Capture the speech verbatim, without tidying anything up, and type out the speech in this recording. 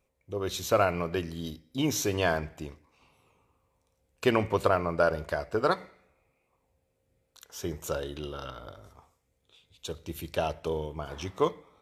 dove ci saranno degli insegnanti che non potranno andare in cattedra senza il certificato magico,